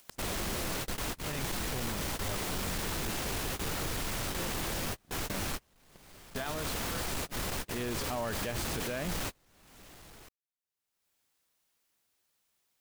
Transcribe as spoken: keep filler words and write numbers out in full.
Dallas is our guest today.